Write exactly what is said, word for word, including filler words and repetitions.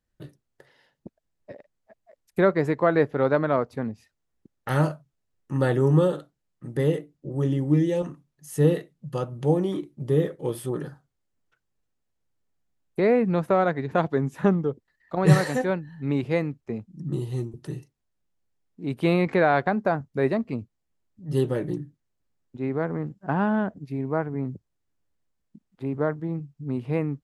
Creo que sé cuál es, pero dame las opciones. A. Maluma. B. Willy William. C. Bad Bunny. D. Ozuna. ¿Qué? No estaba la que yo estaba pensando. ¿Cómo se llama la canción? Mi gente. Mi gente. ¿Y quién es el que la canta? ¿De Yankee? J Balvin. J Balvin. Ah, J Balvin. J Balvin, mi gente.